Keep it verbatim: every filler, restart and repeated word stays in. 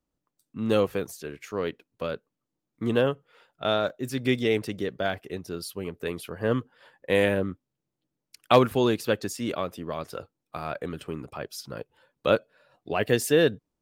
No offense to Detroit, but, you know, uh, it's a good game to get back into the swing of things for him. And I would fully expect to see Antti Raanta uh, in between the pipes tonight. But like I said,